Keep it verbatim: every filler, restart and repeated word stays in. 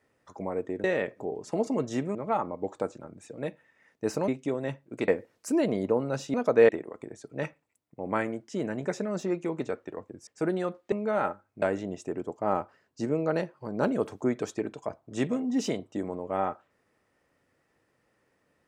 囲まれているので、こうそもそも自分のがまあ僕たちなんですよね。でその刺激をね受けて常にいろんな刺激の中でいるわけですよね。もう毎日何かしらの刺激を受けちゃってるわけです。それによってが大事にしてるとか、自分がね何を得意としてるとか、自分自身っていうものが